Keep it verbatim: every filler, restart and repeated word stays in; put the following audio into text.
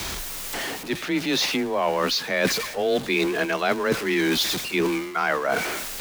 The previous few hours had all been an elaborate ruse to kill Myra.